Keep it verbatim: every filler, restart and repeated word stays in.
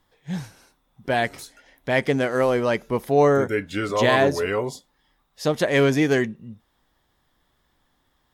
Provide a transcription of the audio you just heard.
back back in the early, like before. Did they jizz all over whales? Sometimes it was either